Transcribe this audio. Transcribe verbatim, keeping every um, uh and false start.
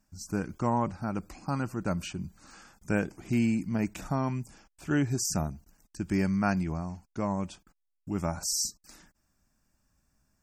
that God had a plan of redemption, that he may come through his Son to be Emmanuel, God with us.